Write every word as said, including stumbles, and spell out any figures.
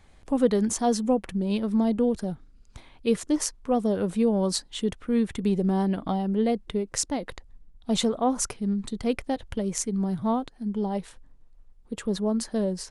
Providence has robbed me of my daughter. If this brother of yours should prove to be the man I am led to expect, I shall ask him to take that place in my heart and life which was once hers.